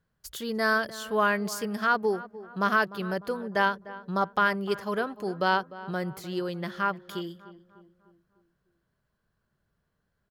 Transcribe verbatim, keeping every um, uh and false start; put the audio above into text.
ꯁꯇ꯭ꯔꯤꯅ ꯁ꯭ꯋꯔꯟ ꯁꯤꯡꯍꯕꯨ ꯃꯍꯥꯛꯀꯤ ꯃꯇꯨꯡꯗ ꯃꯄꯥꯟꯒꯤ ꯊꯧꯔꯝ ꯄꯨꯕ ꯃꯟꯇ꯭ꯔꯤ ꯑꯣꯏꯅ ꯍꯥꯞꯈꯤ꯫